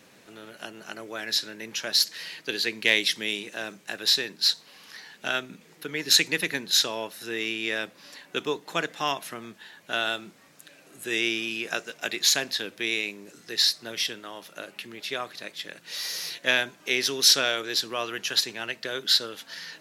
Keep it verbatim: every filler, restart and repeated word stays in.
and an, an awareness and an interest that has engaged me um, ever since. Um, for me, the significance of the uh, the book, quite apart from um, the, at the at its centre being this notion of uh, community architecture, um, is also, there's a rather interesting anecdotes of